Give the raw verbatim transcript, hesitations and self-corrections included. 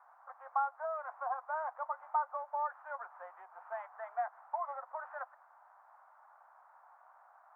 Look at my gun, it's a back. I'm gonna get my gold bar silver. They did the same thing there. Boy, they're gonna put us in a